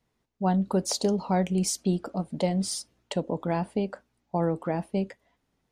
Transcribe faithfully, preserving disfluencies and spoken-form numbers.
One could still hardly speak of dense topographic, orographic,